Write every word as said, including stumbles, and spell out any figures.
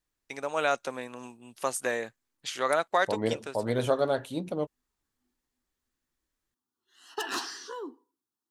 Tem que dar uma olhada também, não, não faço ideia. Acho que joga na quarta Palmeiras, ou quinta. Palmeiras joga na quinta, meu.